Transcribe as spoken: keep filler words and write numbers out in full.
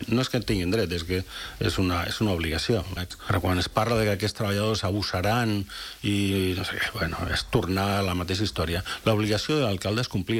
No és que tinguin dret, és que és una, és una obligació. Ara, quan es parla de que aquests treballadors abusaran i no sé què, bueno, és tornar a la mateixa història. L'obligació de l'alcalde és complir